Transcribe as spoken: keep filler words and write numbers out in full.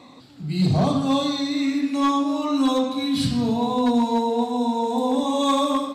বিহরই নল কিশোর